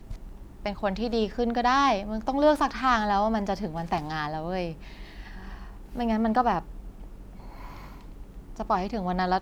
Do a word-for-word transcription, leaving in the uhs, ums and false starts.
เป็นคนที่ดีขึ้นก็ได้มึงต้องเลือกสักทางแล้วว่ามันจะถึงวันแต่งงานแล้วเว้ยไม่งั้นมันก็แบบจะปล่อยให้ถึงวันนั้นแล้ว